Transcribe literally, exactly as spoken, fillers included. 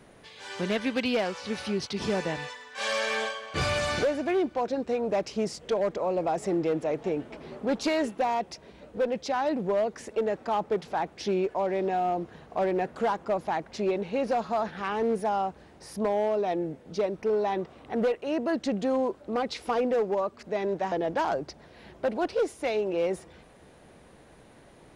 when everybody else refused to hear them. There's a very important thing that he's taught all of us Indians, I think, which is that when a child works in a carpet factory or in a or in a cracker factory, and his or her hands are small and gentle, and and they're able to do much finer work than an adult. But what he's saying is,